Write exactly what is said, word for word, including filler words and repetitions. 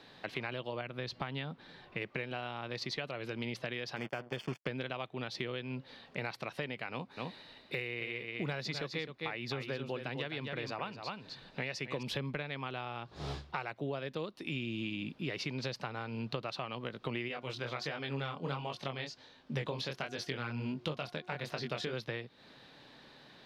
Al final el govern d'Espanya eh, pren la decisió a través del Ministeri de Sanitat de suspendre la vacunació en, en AstraZeneca, no? no? Eh, una decisió, una decisió que, que països, països del voltant ja havien pres abans. abans. No? I així, com sempre, anem a la, a la cua de tot i, i així ens està anant tot això, no? Per, com li dia, pues, desgraciadament, una, una mostra més de com s'està gestionant tota aquesta situació des de